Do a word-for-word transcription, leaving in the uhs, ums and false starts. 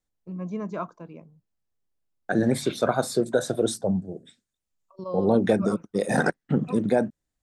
المدينة دي اكتر يعني. انا نفسي بصراحه الصيف ده اسافر اسطنبول. الله، والله حلو بجد. قوي. بجد